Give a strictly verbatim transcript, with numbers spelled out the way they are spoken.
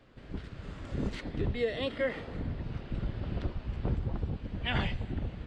Could be an anchor. All right.